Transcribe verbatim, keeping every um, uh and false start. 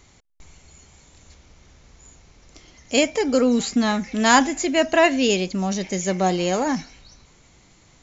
это грустно надо тебя проверить может ты заболела